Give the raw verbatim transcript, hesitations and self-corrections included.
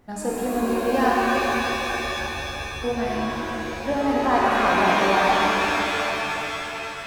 หนังสือพิมพ์มันมีหรือยังรู้ไหมเรื่องนั้นตายกับข่าวใหญ่เลย